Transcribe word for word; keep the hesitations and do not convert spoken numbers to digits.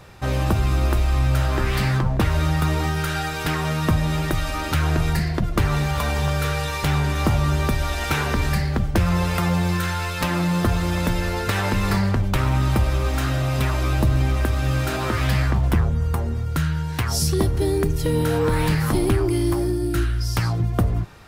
Slipping through my